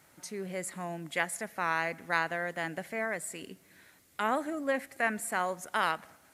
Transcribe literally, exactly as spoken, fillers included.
to his home justified rather than the Pharisee. All who lift themselves up